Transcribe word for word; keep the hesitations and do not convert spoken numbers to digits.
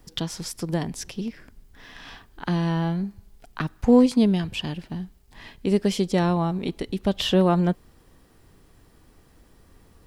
z czasów studenckich, a później miałam przerwę i tylko siedziałam i, i patrzyłam na